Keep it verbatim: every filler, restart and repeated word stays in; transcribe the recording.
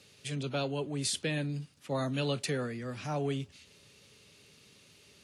about what we spend for our military or how we